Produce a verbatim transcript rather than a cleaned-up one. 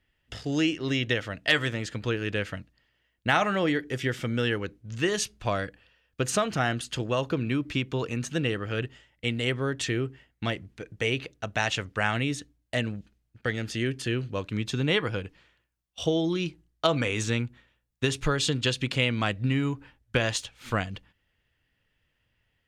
completely different. Everything's completely different. Now, I don't know if you're familiar with this part, but sometimes to welcome new people into the neighborhood, a neighbor or two might b- bake a batch of brownies and bring them to you to welcome you to the neighborhood. Holy amazing. This person just became my new best friend.